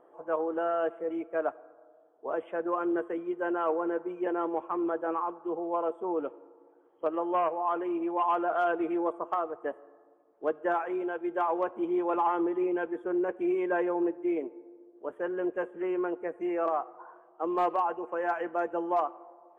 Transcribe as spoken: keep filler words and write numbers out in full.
وحده لا شريك له، وأشهد أن سيدنا ونبينا محمدًا عبده ورسوله صلى الله عليه وعلى آله وصحابته والداعين بدعوته والعاملين بسنته إلى يوم الدين، وسلم تسليمًا كثيرا. أما بعد، فيا عباد الله،